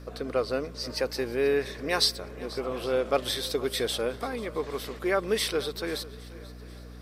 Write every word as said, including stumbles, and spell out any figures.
A tym razem z inicjatywy miasta. Nie ukrywam, że bardzo się z tego cieszę. Fajnie po prostu. Ja myślę, że to jest